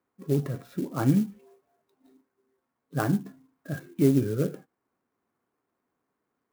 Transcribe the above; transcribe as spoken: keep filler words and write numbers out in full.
bot dazu an, Land, das ihr gehört,